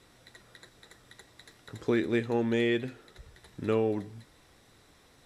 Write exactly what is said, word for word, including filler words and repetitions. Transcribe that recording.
Completely homemade, no